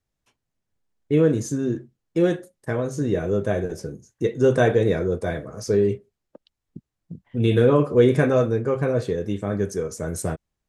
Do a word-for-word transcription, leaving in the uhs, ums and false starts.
因为你是因为台湾是亚热带的城市，亚热带跟亚热带嘛，所以你能够唯一看到能够看到雪的地方就只有山上。